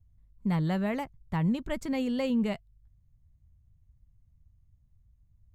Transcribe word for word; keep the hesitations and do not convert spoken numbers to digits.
நல்ல வேளை தண்ணி பிரச்சனை இல்ல இங்க.